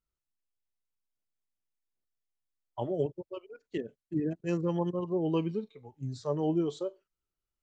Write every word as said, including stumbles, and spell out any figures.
Ama o da olabilir ki. İlerleyen zamanlarda olabilir ki bu. İnsanoğlu oluyorsa